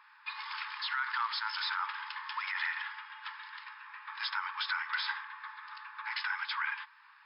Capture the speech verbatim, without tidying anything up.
Stratcom sent us out. We get hit. This time it was Tigris. Next time it's Red.